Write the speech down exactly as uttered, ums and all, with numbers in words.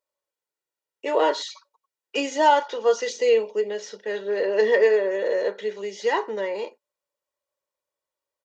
Eu acho exato, vocês têm um clima super, eh, privilegiado, não é?